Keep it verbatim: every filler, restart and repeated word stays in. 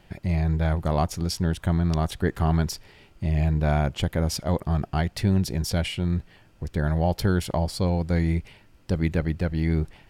And uh, we've got lots of listeners coming and lots of great comments. And uh, check us out on iTunes, In Session with Darren Walters. Also, the w w w